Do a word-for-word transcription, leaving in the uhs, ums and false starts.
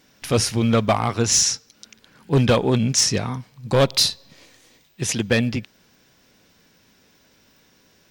etwas Wunderbares unter uns, ja. Gott ist lebendig.